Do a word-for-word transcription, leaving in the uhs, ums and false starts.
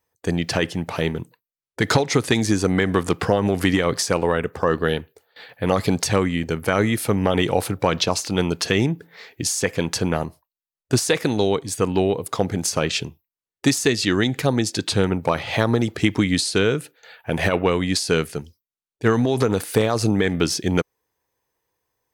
then you take in payment. The Culture of Things is a member of the Primal Video Accelerator program, and I can tell you the value for money offered by Justin and the team is second to none. The second law is the law of compensation. This says your income is determined by how many people you serve and how well you serve them. There are more than a thousand members in the